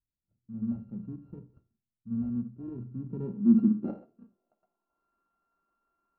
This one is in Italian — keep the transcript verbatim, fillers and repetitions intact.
Nel Massachusetts non ha neppure il titolo di città.